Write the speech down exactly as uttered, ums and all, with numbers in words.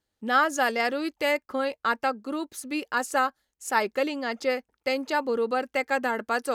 ना जाल्यारूय ते खंय आतां ग्रुप्स बी आसा सायकलिंगाचे तेंच्या बरोबर तेका धाडपाचो.